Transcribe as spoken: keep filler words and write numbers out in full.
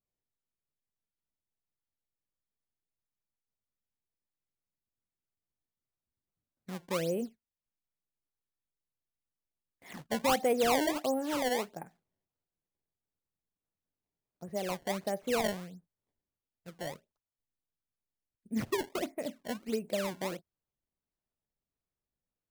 Ok. O sea, te llevan las hojas a la boca. O sea, la sensación. Ok. Explícame, pues.